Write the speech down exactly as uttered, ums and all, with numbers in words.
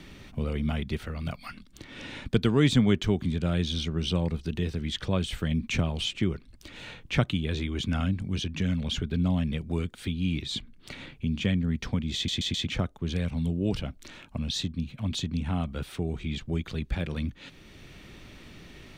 although he may differ on that one. But the reason we're talking today is as a result of the death of his close friend Charles Stewart. Chucky, as he was known, was a journalist with the Nine Network for years. In January twenty sixteen, Chuck was out on the water on a Sydney on Sydney Harbour for his weekly paddling.